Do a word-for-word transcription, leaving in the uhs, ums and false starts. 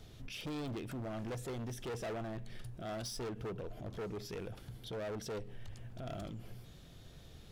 change if you want. Let's say in this case I want to uh, sell Proto or Proto Sailor. So I will say um,